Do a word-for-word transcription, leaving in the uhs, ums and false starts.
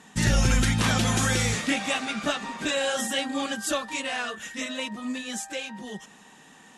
They got me popping pills, they wanna talk it out. They label me unstable.